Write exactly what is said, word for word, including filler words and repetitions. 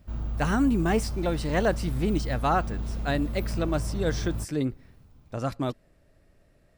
Da haben die meisten, glaube ich, relativ wenig erwartet. Ein Exclamacier-Schützling. Da sagt man...